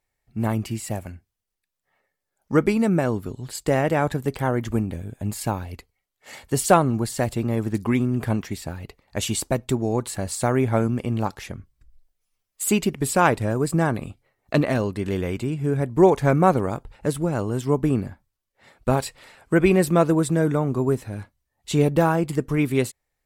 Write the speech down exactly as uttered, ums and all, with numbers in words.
ninety-seven. Robina Melville stared out of the carriage window and sighed. The sun was setting over the green countryside as she sped towards her Surrey home in Luxham. Seated beside her was Nanny, an elderly lady who had brought her mother up as well as Robina. But Robina's mother was no longer with her. She had died the previous